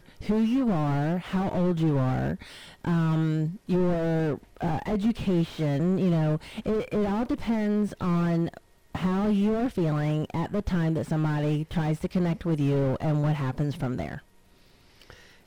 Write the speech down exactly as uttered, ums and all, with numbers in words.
who you are, how old you are, um, your uh, education, you know, it, it all depends on how you are feeling at the time that somebody tries to connect with you and what happens from there.